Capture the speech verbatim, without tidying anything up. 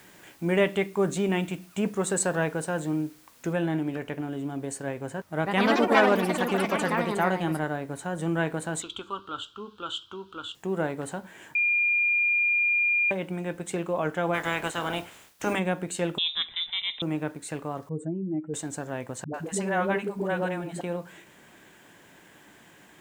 मिडियाटेकको जी ninety T processor रहेको छ जुन twelve nanometre टेक्नोलोजीमा बेस रहेको छ र क्यामेराको कुरा गर्ने कि साथीहरु पछाडिपट्टि चारवटा क्यामेरा रहेको छ जुन रहेको छ sixty four plus two plus two plus two रहेको छ। एट मेगापिक्सलको अल्ट्रा वाइड रहेको छ भने टू मेगापिक्सलको टू मेगापिक्सलको अर्को चाहिँ म्याक्रो सेन्सर रहेको छ। त्यसैगरी अगाडिको कुरा गर्यो भने साथीहरु